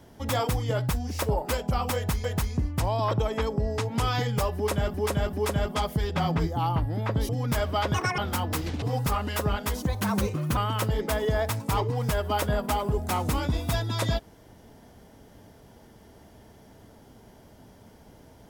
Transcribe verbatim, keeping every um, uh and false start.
Yeah, we are too sure. Better ready, ready. Oh, do you woo? My love will never, never, never fade away. Ah, who never, never run away. Who come me running straight away. Ah, me baby, I will never, never look away.